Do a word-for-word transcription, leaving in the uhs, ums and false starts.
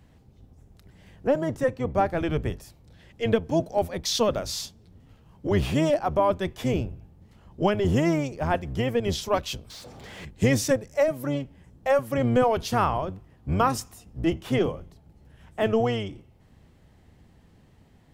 Let me take you back a little bit. In the book of Exodus, we hear about the king. When he had given instructions, he said every, every male child must be killed. And we